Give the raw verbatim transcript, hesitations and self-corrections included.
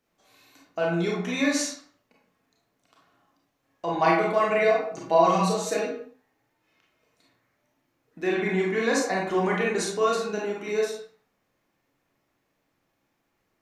A nucleus, a mitochondria, the powerhouse of cell. There will be nucleolus and chromatin dispersed in the nucleus.